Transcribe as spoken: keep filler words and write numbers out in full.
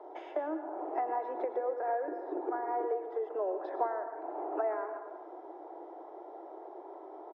En hij ziet er dood uit, maar hij leeft dus nog. Zeg maar, nou ja.